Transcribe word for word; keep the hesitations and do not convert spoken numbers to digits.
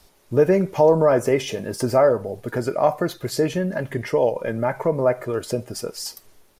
Living polymerization is desirable because it offers precision and control in macromolecular synthesis.